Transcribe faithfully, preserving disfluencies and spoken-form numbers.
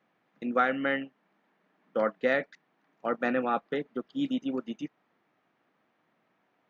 environment dot gate और मैंने वहाँ पे जो की दी थी वो दी थी